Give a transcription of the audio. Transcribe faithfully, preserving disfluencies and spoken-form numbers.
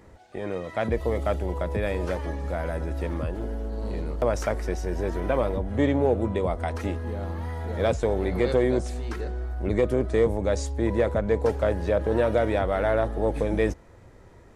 You know, kadeko katu katera inza kugala je chemanyi. You know, aba successes ezo ndaba nga birimu obudde wakati. Yeah. yeah. Era so buli ghetto youth, buli ghetto youth evuga speed ya kadeko kajja tonyaga bya balala kuba kwendeza.